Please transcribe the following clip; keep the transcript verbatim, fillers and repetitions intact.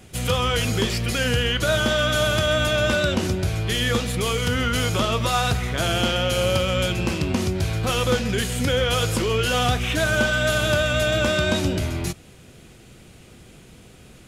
Dein Bestreben, die uns nur überwachen, haben nichts mehr zu lachen.